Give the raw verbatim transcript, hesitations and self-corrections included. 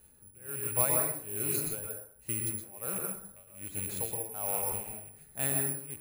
Their device is that heats water uh, using solar power, and